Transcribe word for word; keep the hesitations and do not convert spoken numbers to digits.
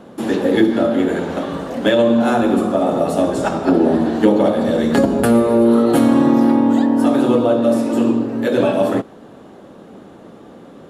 Ei yhtään virhettä. Meillä on äänitys päällä salissa, kuullaan jokainen erikseen. Sami, sä voit laittaa sun Etelä-Afrikkaan.